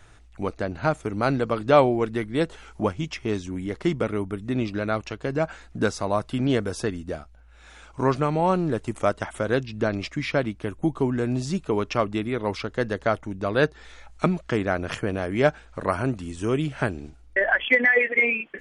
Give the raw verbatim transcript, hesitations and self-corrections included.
و تەنها فرمان لە بەغداوە وەردەگرێت و هیچ هێزوویەکەی بەڕێوەبردنیش لە ناوچەکەدا دەسەڵاتی نییە بەسەریدا. ڕۆژنامەوان لەتیف فاتح فەرەج دانیشتووی شاری کەرکووکە و لە نزیکەوە چاودێری ڕەوشەکە دەکات و دەڵێت ئەم قەیرانە خوێناویە ڕەهەندی زۆری هەن.